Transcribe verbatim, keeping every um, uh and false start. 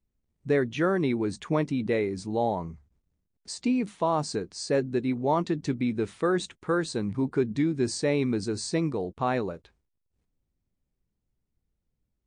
Their journey was twenty days long. Steve Fossett said that he wanted to be the first person who could do the same as a single pilot.